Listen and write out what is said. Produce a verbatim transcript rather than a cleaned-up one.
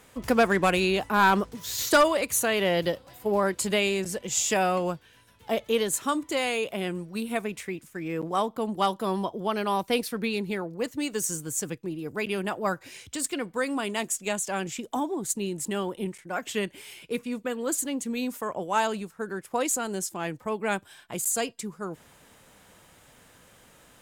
Welcome, everybody. I'm so excited for today's show. It is Hump Day, and we have a treat for you. Welcome, welcome, one and all. Thanks for being here with me. This is the Civic Media Radio Network. Just going to bring my next guest on. She almost needs no introduction. If you've been listening to me for a while, you've heard her twice on this fine program. I cite to her